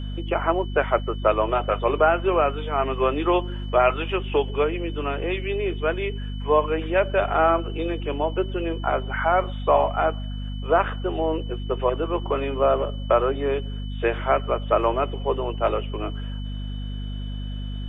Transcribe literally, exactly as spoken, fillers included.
این که همون صحت و سلامت هست. حالا بعضیا ورزش همگانی رو ورزش صبحگاهی میدونن، عیبی نیست، ولی واقعیت امر اینه که ما بتونیم از هر ساعت وقتمون استفاده بکنیم و برای صحت و سلامت خودمون تلاش کنیم.